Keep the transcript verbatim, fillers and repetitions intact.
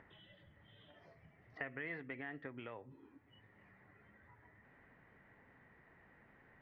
The breeze began to blow.